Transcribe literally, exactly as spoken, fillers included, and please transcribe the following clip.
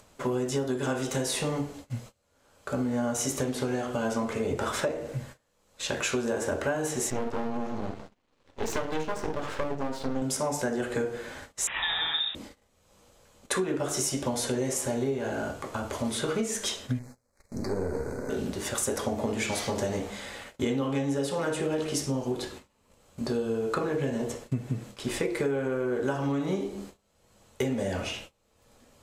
On pourrait dire de gravitation, comme un système solaire par exemple est parfait, chaque chose est à sa place et c'est en mouvement. Le cercle de chance est parfois dans ce même sens, c'est-à-dire que si tous les participants se laissent aller à, à prendre ce risque de, de faire cette rencontre du chant spontané, il y a une organisation naturelle qui se met en route, de, comme les planètes, qui fait que l'harmonie émerge.